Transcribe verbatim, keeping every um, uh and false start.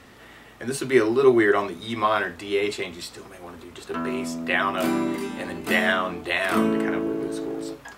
And this would be a little weird on the E minor D A change. You still may want to do just a bass down up and then down down to kind of move those chords.